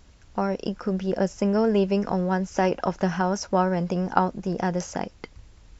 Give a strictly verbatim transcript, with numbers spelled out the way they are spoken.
or IT could be A single living on one side of the house while renting out the other side